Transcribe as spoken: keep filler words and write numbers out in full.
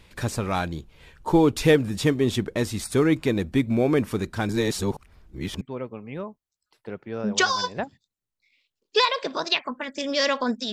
Kasarani co-termed the championship as historic and a big moment for the Kansas. ¿Tu oro conmigo? ¿Te lo pido de buena manera? Claro que podría compartir mi oro contigo.